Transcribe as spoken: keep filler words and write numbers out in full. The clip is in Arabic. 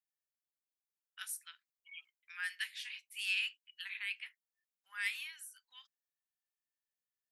اصلا يعني ما عندكش احتياج لحاجة وعايز قوة